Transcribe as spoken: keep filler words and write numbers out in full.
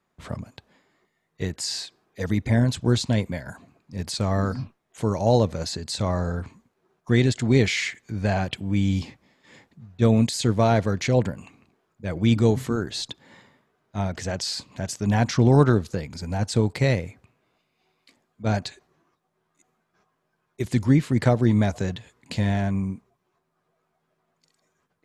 from it. It's every parent's worst nightmare. It's our, mm-hmm. for all of us, it's our greatest wish that we don't survive our children, that we go first, because uh, that's that's the natural order of things, and that's okay. But if the grief recovery method can